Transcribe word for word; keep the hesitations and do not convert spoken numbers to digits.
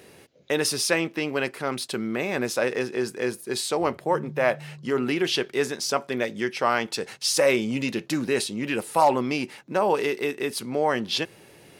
And it's the same thing when it comes to man. It's, it's, it's, it's so important that your leadership isn't something that you're trying to say, you need to do this and you need to follow me. No, it, it, it's more in general.